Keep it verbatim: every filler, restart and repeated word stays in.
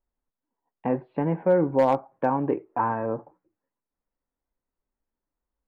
As Jennifer walked down the aisle,